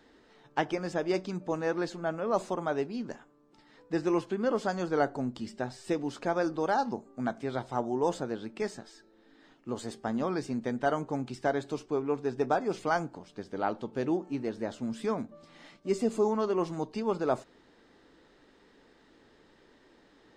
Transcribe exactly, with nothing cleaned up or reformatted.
a quienes había que imponerles una nueva forma de vida. Desde los primeros años de la conquista se buscaba el Dorado, una tierra fabulosa de riquezas. Los españoles intentaron conquistar estos pueblos desde varios flancos, desde el Alto Perú y desde Asunción, y ese fue uno de los motivos de la